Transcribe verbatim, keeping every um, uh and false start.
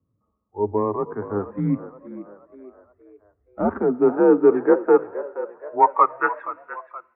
وباركها فيه، أخذ هذا الجسد وقدسه